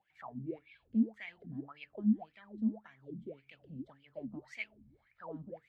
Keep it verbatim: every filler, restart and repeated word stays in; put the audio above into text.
喺經濟同埋貿易關係當中扮演住極其重要嘅角色。佢話佢哋